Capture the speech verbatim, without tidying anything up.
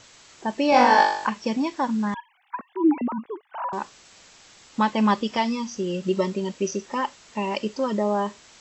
Tapi ya akhirnya karena matematikanya sih dibandingkan fisika, kayak itu adalah